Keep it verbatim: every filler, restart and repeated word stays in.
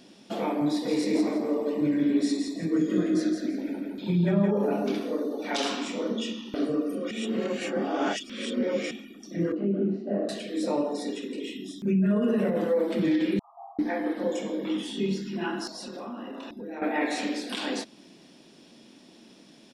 problem spaces of rural communities, and we're doing something. We know about the affordable housing shortage, the workforce shortage, and we're taking steps to resolve the situations. We know that our rural communities and agricultural industries cannot survive without access to high